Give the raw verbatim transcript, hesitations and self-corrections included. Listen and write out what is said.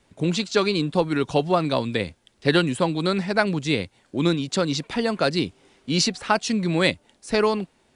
공식적인 인터뷰를 거부한 가운데 대전 유성군은 해당 부지에 오는 이천이십팔 년까지 이십사 층 규모의 새로운